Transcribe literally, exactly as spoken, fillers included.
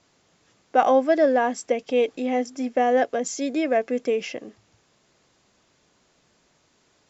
but over the last decade it has developed a seedy reputation